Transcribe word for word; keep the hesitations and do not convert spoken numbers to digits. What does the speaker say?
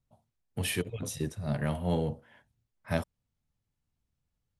我学过吉他，然后